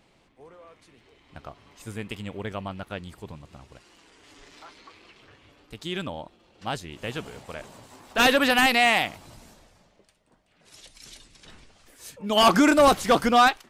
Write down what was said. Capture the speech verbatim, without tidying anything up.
なんか必然的に俺が真ん中に行くことになったなこれ。敵いるのマジ大丈夫これ。大丈夫じゃないね。殴るのは違くない？